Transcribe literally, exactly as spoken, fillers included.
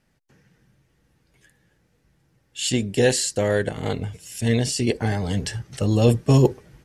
She guest starred on "Fantasy Island", "The Love Boat",